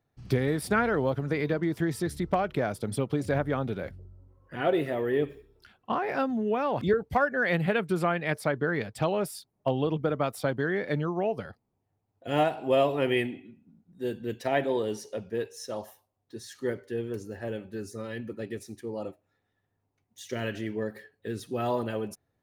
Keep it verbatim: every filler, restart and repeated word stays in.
Dave Snyder, welcome to the A W three sixty podcast. I'm so pleased to have you on today. Howdy, how are you? I am well. You're partner and head of design at Cyberia. Tell us a little bit about Cyberia and your role there. Uh, well, I mean, the, the title is a bit self-descriptive as the head of design, but that gets into a lot of strategy work as well. And I would